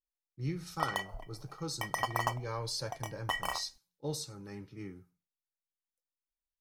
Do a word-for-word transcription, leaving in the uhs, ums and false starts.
Liu Fang was the cousin of Liu Yao's second empress, also named Liu.